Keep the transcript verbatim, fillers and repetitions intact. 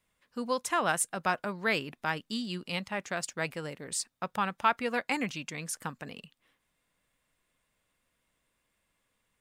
who will tell us about a raid by E U antitrust regulators upon a popular energy drinks company.